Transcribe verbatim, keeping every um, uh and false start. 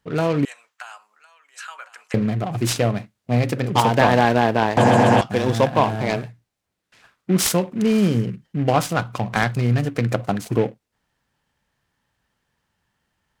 เล่าเรียงตามเข้าแบบเต็มๆไหมแบบออฟฟิเชียลไหมงั้นก็จะเป็นอุซบได้ได้ได้ได้เป็นอุซบก่อนงั้นอุซบนี่บอสหลักของอาร์คนี้น่าจะเป็นกัปตันคุโระ